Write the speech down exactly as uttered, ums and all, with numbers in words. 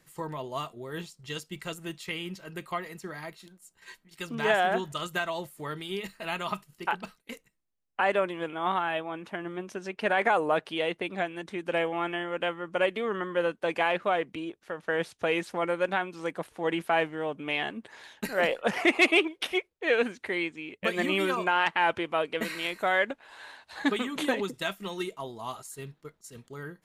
perform a lot worse just because of the change and the card interactions. Because Master yeah. Duel does that all for me, and I don't have to think I, about it. I don't even know how I won tournaments as a kid. I got lucky, I think, on the two that I won or whatever. But I do remember that the guy who I beat for first place one of the times was like a forty-five-year-old man, right? Like, it was crazy. But and then Yu-Gi-Oh! He was not happy about giving me a card. But Yu-Gi-Oh! was definitely a lot simpler, simpler